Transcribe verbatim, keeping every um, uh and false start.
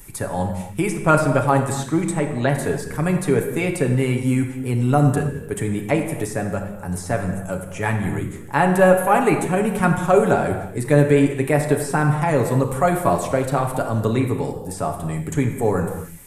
On. He's the person behind the Screwtape Letters, coming to a theatre near you in London between the eighth of December and the seventh of January. And uh, finally, Tony Campolo is going to be the guest of Sam Hales on The Profile straight after Unbelievable this afternoon between four and